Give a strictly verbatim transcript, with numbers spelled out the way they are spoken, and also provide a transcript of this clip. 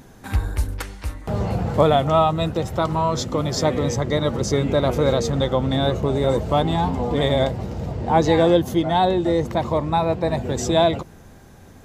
Hola, nuevamente estamos con Isaac Ben-Zaken, el presidente de la Federación de Comunidades Judías de España. Eh, ha llegado el final de esta jornada tan especial.